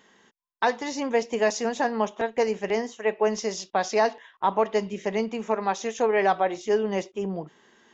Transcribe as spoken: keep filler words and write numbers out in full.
Altres investigacions han mostrat que diferents freqüències espacials aporten diferent informació sobre l'aparició d'un estímul.